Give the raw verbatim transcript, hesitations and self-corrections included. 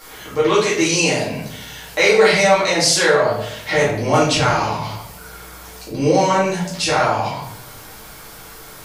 But look at the end. Abraham and Sarah had one child. One child.